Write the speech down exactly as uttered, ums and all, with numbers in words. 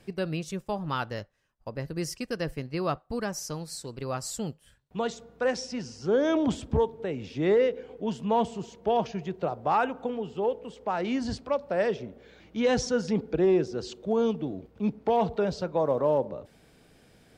devidamente informada. Roberto Mesquita defendeu a apuração sobre o assunto. Nós precisamos proteger os nossos postos de trabalho como os outros países protegem. E essas empresas, quando importam essa gororoba,